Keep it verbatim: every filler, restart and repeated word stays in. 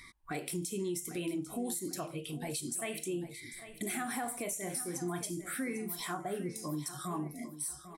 It continues to be an important topic in patient safety and how healthcare services might improve how they respond to harm events.